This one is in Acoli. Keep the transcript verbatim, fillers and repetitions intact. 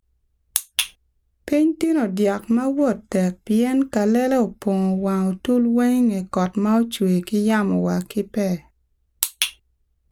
Piny tino dyak ma wot tek pien kalele opongो wang otul weng i nge kot ma ocwer ki yamo wa ki pe.